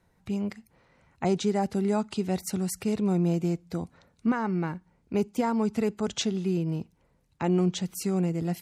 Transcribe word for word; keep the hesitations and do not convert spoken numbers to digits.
Hai girato gli occhi verso lo schermo e mi hai detto: mamma, mettiamo i tre porcellini. Annunciazione della